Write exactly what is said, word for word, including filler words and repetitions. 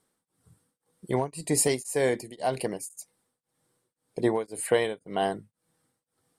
He wanted to say so to the alchemist, but he was afraid of the man.